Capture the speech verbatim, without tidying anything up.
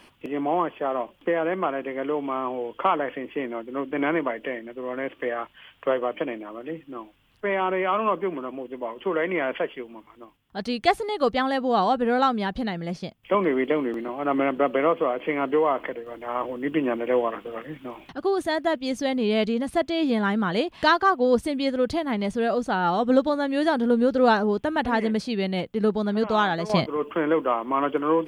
ဒီမောင်းကရှာတော့ spare ထဲမှာလည်းတကယ်လို့မှဟိုခလိုက်ဆင်ရှင်းတော့ကျွန်တော်တင်တန်းနေပါတဲ့နေသူတို့လည်း spare driver ဖြစ်နေတာပါလေနော် spare တွေအားလုံးတော့ပြုတ်မလို့မဟုတ်သေးပါဘူးချို့တိုင်းနေရာဆက်ရှိဦးမှာပါနော်ဒီကက်စနစ်ကိုပြောင်းလဲဖို့ရောဘယ်လိုလောက်များဖြစ်နိုင်မလဲရှင်တုံးနေပြီတုံးနေပြီနော်အဲ့ဒါမှဘယ်တော့ဆိုတာအချိန်ကပြောရခက်တယ်ကွာဒါဟိုနည်းပညာနဲ့လောက်ရတာဆိုတော့လေနော်အခုစမ်းသပ်ပြေးဆွဲနေတဲ့ဒီနှစ်၁၁ရင်လိုင်းမှာလေကားကားကိုအဆင်ပြေသလိုထည့်နိုင်တယ်ဆိုတဲ့ဥစ္စာရောဘယ်လိုပုံစံမျိုးကြောင့်ဒီလိုမျိုးတို့ကဟိုသတ်မှတ်ထားခြင်းမရှိဘဲနဲ့ဒီလိုပုံစံမျိုးသွားတာလဲရှင်တို့ထွင်လောက်တာမှတော့ကျွန်တော်တို့